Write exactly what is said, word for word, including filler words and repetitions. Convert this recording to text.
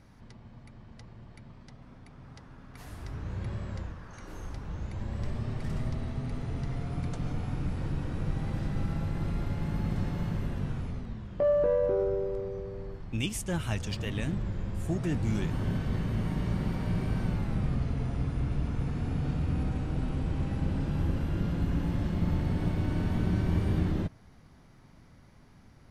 Nächste Haltestelle Vogelbühl.